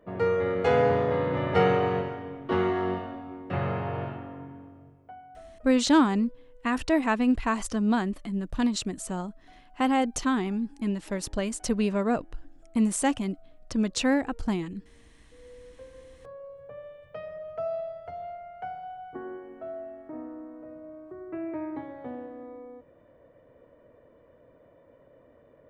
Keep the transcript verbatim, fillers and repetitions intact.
Rajan, after having passed a month in the punishment cell, had had time, in the first place, to weave a rope, in the second, to mature a plan.